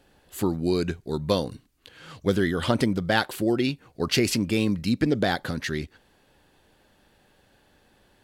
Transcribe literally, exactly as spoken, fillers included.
for wood or bone. Whether you're hunting the back forty or chasing game deep in the backcountry,